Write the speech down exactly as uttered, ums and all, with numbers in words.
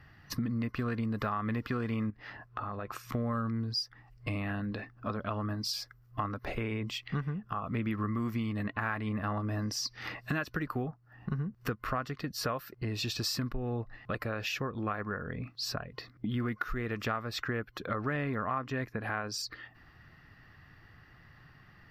It's manipulating the D A W, manipulating uh, like forms and other elements on the page, mm-hmm. uh, maybe removing and adding elements, and that's pretty cool. Mm-hmm. The project itself is just a simple, like a short library site. You would create a JavaScript array or object that has